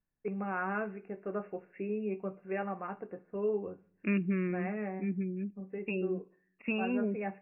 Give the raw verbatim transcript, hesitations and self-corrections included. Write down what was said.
Tem uma ave que é toda fofinha e quando tu vê ela mata pessoas, Uhum, né? uhum, Não sei se sim, tu... Mas sim. assim, as